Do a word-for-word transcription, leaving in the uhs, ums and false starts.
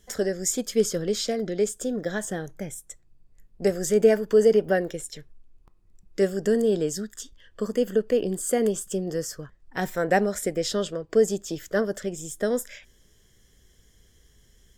de vous situer sur l'échelle de l'estime grâce à un test, de vous aider à vous poser les bonnes questions, de vous donner les outils pour développer une saine estime de soi, afin d'amorcer des changements positifs dans votre existence